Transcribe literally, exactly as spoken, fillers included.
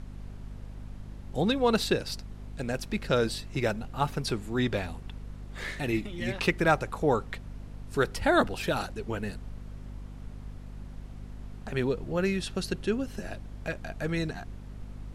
Only one assist, and that's because he got an offensive rebound, and he, yeah. he kicked it out the cork for a terrible shot that went in. I mean, what, what are you supposed to do with that? I, I mean,